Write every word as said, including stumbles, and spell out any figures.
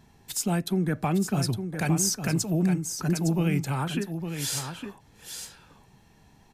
Leitung der Bank, also ganz, ganz oben, ganz, ganz obere Etage.